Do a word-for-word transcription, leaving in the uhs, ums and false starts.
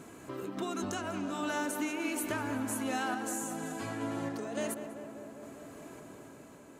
No importando las distancias, tú eres